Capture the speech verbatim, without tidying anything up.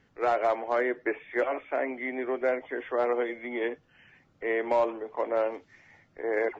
رقم‌های بسیار سنگینی رو در کشورهای دیگه اعمال میکنن.